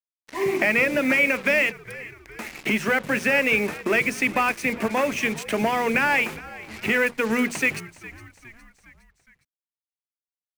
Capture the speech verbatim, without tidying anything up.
And in the main event, he's representing Legacy Boxing Promotions tomorrow night here at the Route six.